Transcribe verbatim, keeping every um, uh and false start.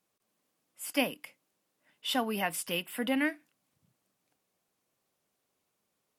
Steak. Shall we have steak for dinner?